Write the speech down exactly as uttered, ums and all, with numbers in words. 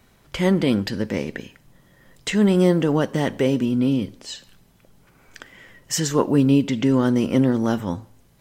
tending to the baby, tuning into what that baby needs. This is what we need to do on the inner level